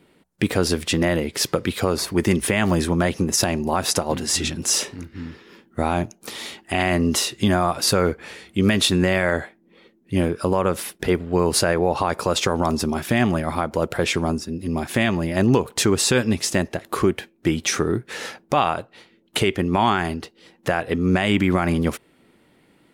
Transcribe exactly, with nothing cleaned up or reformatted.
because of genetics, but because within families we're making the same lifestyle decisions, mm-hmm. right? And, you know, so you mentioned there, you know, a lot of people will say, well, high cholesterol runs in my family or high blood pressure runs in, in my family. And look, to a certain extent that could be true, but keep in mind that it may be running in your